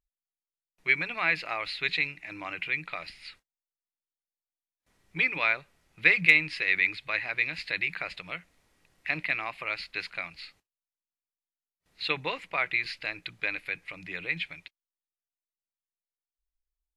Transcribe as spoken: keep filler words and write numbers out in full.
We minimize our switching and monitoring costs. Meanwhile, they gain savings by having a steady customer and can offer us discounts. So both parties stand to benefit from the arrangement.